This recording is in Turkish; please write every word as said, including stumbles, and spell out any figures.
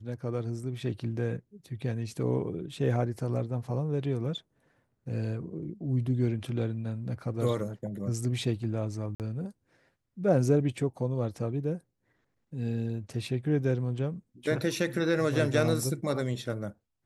ne kadar hızlı bir şekilde tükeni işte o şey haritalardan falan veriyorlar. Ee, uydu görüntülerinden ne kadar Doğru hocam, doğru. hızlı bir şekilde azaldığını. Benzer birçok konu var tabii de. Ee, teşekkür ederim hocam. Ben Çok teşekkür ederim hocam. Canınızı faydalandım. sıkmadım inşallah.